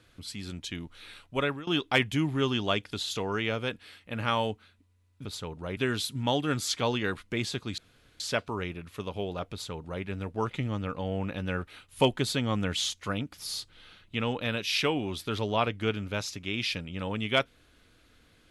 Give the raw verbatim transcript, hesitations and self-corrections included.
season two. What I really, I do really like the story of it and how episode, right? There's Mulder and Scully are basically separated for the whole episode, right? And they're working on their own and they're focusing on their strengths, you know, and it shows there's a lot of good investigation, you know, and you got